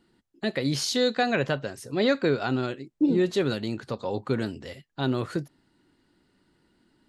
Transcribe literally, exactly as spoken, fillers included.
なんかいっしゅうかんぐらい経ったんですよ。まあ、よくあの、うん、YouTube のリンクとか送るんで、あの、ふ